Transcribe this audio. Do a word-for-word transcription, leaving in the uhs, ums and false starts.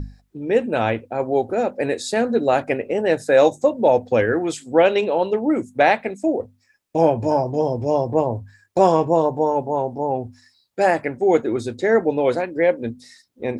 midnight, I woke up and it sounded like an N F L football player was running on the roof back and forth. Boom, boom, boom, boom, boom, boom, boom, boom, boom, boom, back and forth. It was a terrible noise. I grabbed and, and